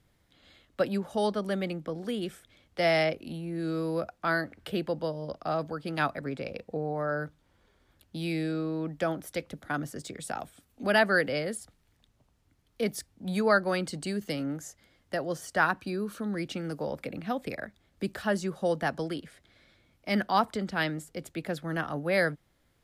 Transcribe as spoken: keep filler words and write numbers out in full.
but you hold a limiting belief that you aren't capable of working out every day, or you don't stick to promises to yourself, whatever it is, it's you are going to do things that will stop you from reaching the goal of getting healthier because you hold that belief. And oftentimes it's because we're not aware.